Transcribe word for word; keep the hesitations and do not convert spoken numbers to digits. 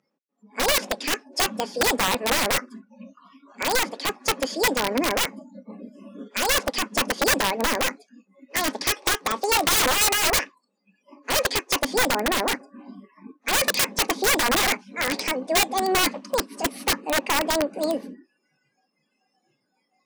I have to cut just the Theodore Manor. I have to cut just the Theodore Manor. I have to cut just the Theodore Manor. I have to cut just the Theodore Manor. I have to cut just the Theodore Manor. I have to cut just the Theodore Manor. Oh, I can't do it anymore. Please just stop the recording, please.